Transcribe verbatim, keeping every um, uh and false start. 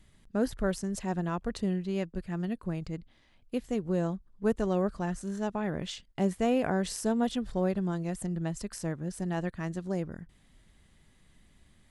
Most persons have an opportunity of becoming acquainted, if they will, with the lower classes of Irish, as they are so much employed among us in domestic service and other kinds of labor.